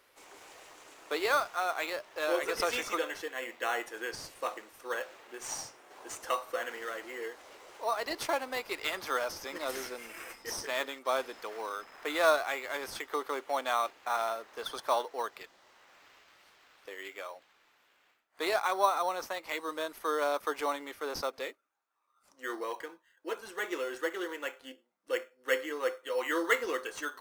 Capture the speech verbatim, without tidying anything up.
But yeah, uh, I get. Uh, well, I guess it's I should easy to understand how you die to this fucking threat, this this tough enemy right here. Well, I did try to make it interesting, other than standing by the door. But yeah, I, I should quickly point out, uh, this was called Orchid. There you go. But yeah, I want I want to thank Haberman for uh, for joining me for this update. You're welcome. What does regular? Does regular mean like you like regular like oh you're a regular at this? You're